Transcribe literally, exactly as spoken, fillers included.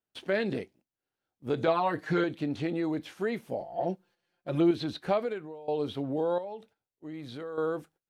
spending. The dollar could continue its free fall and lose its coveted role as the world reserve